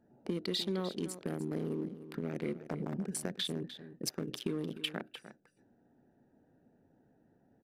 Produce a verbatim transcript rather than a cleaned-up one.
The additional eastbound lane provided along this section is for queuing of trucks.